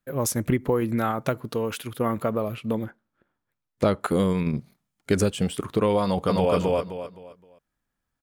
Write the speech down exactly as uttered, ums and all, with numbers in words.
vlastne pripojiť na takúto štruktúrovanú kabeláž v dome? Tak um, keď začnem štruktúrovanou kabelážou,